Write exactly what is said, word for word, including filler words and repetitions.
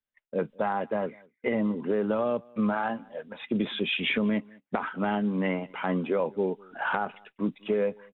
بعد از انقلاب من مثل بیست و ششم بهمن پنجاه و هفت بود که